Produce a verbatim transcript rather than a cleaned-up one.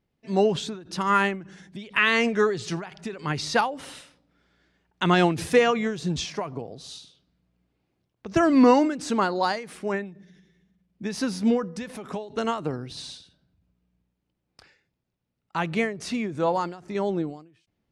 Most of the time, the anger is directed at myself and my own failures and struggles. But there are moments in my life when this is more difficult than others. I guarantee you, though, I'm not the only one who